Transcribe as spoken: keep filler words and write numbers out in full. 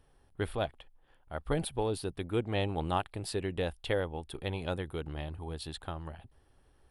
Reflect. Our principle is that the good man will not consider death terrible to any other good man who is his comrade.